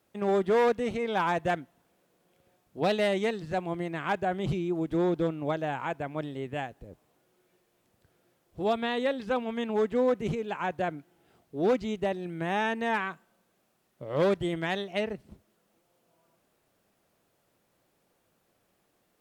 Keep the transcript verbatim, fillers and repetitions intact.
من وجوده العدم، ولا يلزم من عدمه وجود ولا عدم لذاته. وما يلزم من وجوده العدم، وجد المانع عدم الإرث.